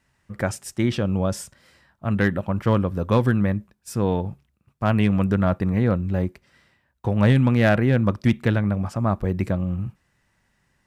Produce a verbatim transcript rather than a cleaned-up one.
broadcast station was under the control of the government. So, paano yung mundo natin ngayon? Like, kung ngayon mangyari yun, mag-tweet ka lang ng masama, pwede kang